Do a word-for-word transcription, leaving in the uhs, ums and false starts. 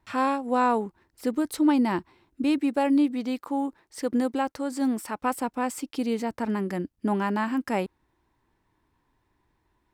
हा वाव, जोबोद समायना, बे बिबारनि बिदैखौ सोबनोब्लाथ' जों साफा साफा सिखिरि जाथारनांगोन, नङाना हांखाय?